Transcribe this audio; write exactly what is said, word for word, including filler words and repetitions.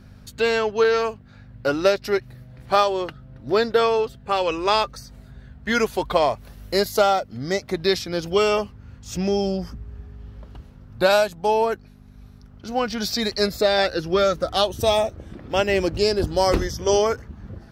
steering wheel, electric, power windows, power locks. Beautiful car. Inside, mint condition as well. Smooth dashboard. Just want you to see the inside as well as the outside. My name again is Maurice Lord.